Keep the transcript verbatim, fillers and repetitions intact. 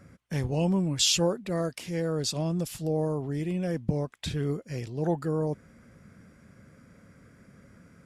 A woman with short dark hair is on the floor reading a book to a little girl.